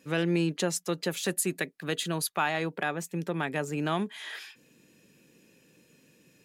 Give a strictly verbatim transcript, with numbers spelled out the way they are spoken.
Veľmi často ťa všetci tak väčšinou spájajú práve s týmto magazínom.